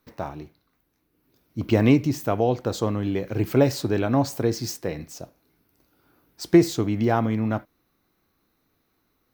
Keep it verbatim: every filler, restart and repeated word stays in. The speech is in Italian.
mortali. I pianeti stavolta sono il riflesso della nostra esistenza. Spesso viviamo in una